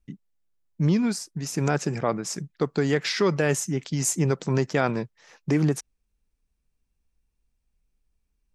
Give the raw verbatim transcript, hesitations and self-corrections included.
мінус вісімнадцять градусів. Тобто, якщо десь якісь інопланетяни дивляться